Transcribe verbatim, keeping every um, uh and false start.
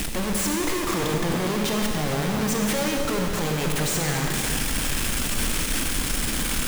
They had soon concluded that little Jeff Miller was a very good playmate for Sarah.